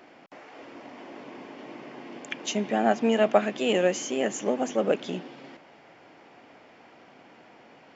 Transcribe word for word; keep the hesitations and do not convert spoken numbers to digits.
чемпионат мира по хоккею россия слово слабаки